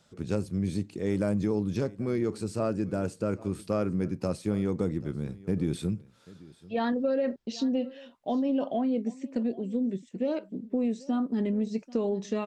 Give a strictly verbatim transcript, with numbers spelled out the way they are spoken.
yapacağız? Müzik, eğlence olacak mı yoksa sadece dersler, kurslar, meditasyon, yoga gibi mi? Ne diyorsun? Yani böyle şimdi on ile on yedisi tabii uzun bir süre. Bu yüzden hani müzik de olacak,